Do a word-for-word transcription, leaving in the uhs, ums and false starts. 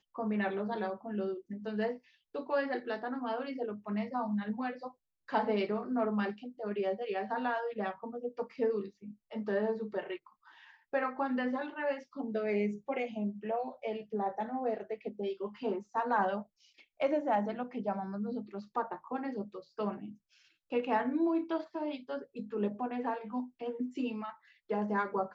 combinar lo salado con lo dulce. Entonces, tú coges el plátano maduro y se lo pones a un almuerzo casero normal, que en teoría sería salado, y le da como ese toque dulce. Entonces es súper rico. Pero cuando es al revés, cuando es, por ejemplo, el plátano verde, que te digo que es salado, ese se hace lo que llamamos nosotros patacones o tostones, que quedan muy tostaditos y tú le pones algo encima, ya sea agua